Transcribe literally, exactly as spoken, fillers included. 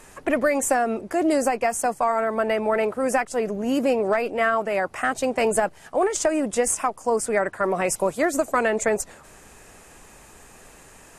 To bring some good news, I guess, so far on our Monday morning. Crews actually leaving right now. They are patching things up. I want to show you just how close we are to Carmel High School. Here's the front entrance.